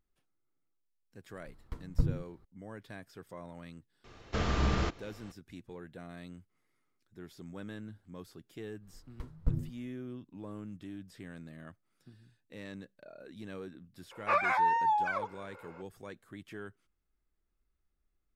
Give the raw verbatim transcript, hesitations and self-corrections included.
That's right. And so more attacks are following. Dozens of people are dying. There's some women, mostly kids, mm-hmm. a few lone dudes here and there. Mm-hmm. And, uh, you know, described as a, a dog-like or wolf-like creature.